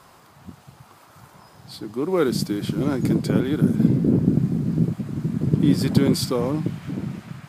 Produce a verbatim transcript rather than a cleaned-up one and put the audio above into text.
It's a good weather station, I can tell you that. Easy to install.